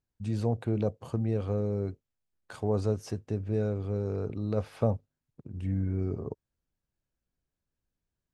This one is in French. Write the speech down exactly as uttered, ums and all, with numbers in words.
Disons que la première euh, croisade, c'était vers euh, la fin du, euh,